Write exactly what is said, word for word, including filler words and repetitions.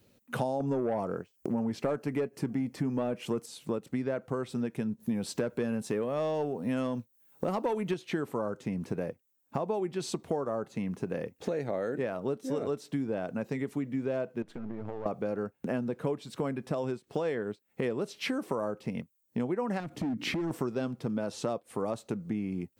calm the waters. When we start to get to be too much, let's let's be that person that can, you know, step in and say, well, you know, well, how about we just cheer for our team today? How about we just support our team today? Play hard. Yeah, let's yeah. Let, let's do that. And I think if we do that, it's going to be a whole lot better. And the coach is going to tell his players, hey, let's cheer for our team. You know, we don't have to cheer for them to mess up for us to be